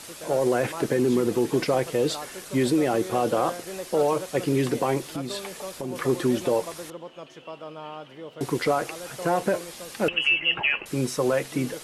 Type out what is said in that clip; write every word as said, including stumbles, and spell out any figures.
or left, depending where the vocal track is, using the iPad app, or I can use the bank keys on the Pro Tools dock. Vocal track, I tap it, and selected